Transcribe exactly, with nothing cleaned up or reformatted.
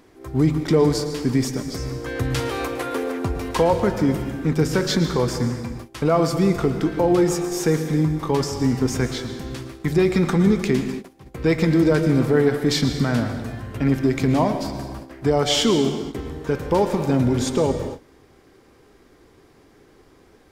We close the distance. Cooperative intersection crossing allows vehicles to always safely cross the intersection. If they can communicate, they can do that in a very efficient manner. And if they cannot, they are sure that both of them will stop